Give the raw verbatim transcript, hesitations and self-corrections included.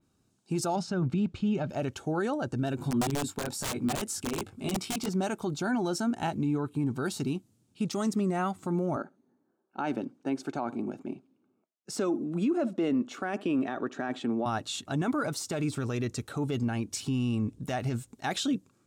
He's also V P of Editorial at the medical news website Medscape and teaches medical journalism at New York University. He joins me now for more. Ivan, thanks for talking with me. So you have been tracking at Retraction Watch a number of studies related to COVID nineteen that have actually